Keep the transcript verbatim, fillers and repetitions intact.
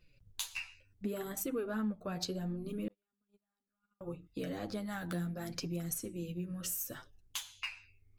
Byansi bwe baamukwatira mu nnimiro ya muliraanwa we yalaaja n'agamba nti byansi bye bimussa.